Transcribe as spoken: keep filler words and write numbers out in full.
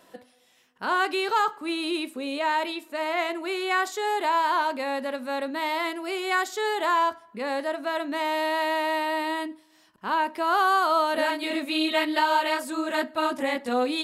Agirach quif, we arifen, we asherach, göder vermen, we asherach, göder vermen. Akor, en jurvilen lar azurat potretoi.